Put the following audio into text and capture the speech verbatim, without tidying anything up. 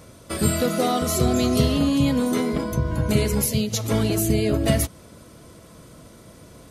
No teu colo sou menino, mesmo sem te conhecer eu peço